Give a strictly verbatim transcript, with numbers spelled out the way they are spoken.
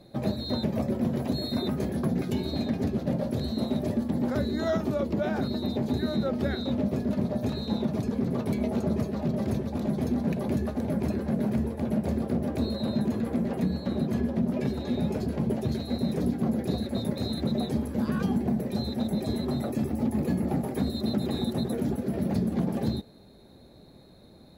Because you're the best. You're the best.